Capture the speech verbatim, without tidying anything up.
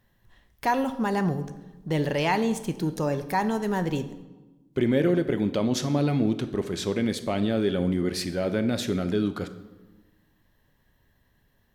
Carlos Malamud, del Real Instituto Elcano de Madrid. Primero le preguntamos a Malamud, profesor en España de la Universidad Nacional de Educación.